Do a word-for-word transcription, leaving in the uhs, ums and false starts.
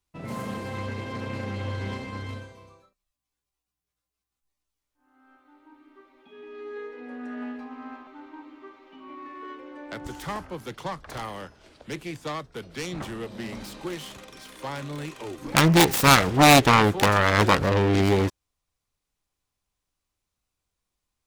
At the top of the clock tower, Mickey thought the danger of being squished was finally over. And it's that weirdo guy, I don't know who he is.